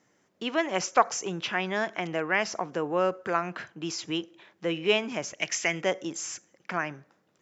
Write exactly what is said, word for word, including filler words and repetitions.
Even as stocks in China and the rest of the world plunged this week the yuan has extended its climb